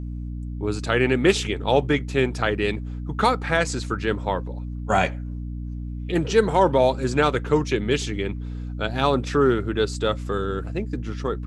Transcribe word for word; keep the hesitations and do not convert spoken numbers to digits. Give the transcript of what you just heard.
was a tight end at Michigan, all Big Ten tight end, who caught passes for Jim Harbaugh. Right. And Jim Harbaugh is now the coach at Michigan. Uh, Alan True, who does stuff for, I think, the Detroit